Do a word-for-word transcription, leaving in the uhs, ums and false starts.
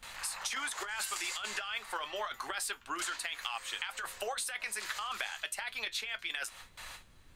Choose Grasp of the Undying for a more aggressive bruiser tank option. After four seconds in combat, attacking a champion as